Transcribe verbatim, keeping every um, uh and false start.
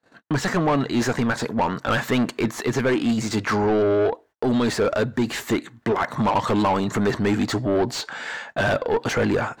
My second one is a thematic one, and I think it's it's a very easy to draw almost a, a big, thick black marker line from this movie towards uh, Australia.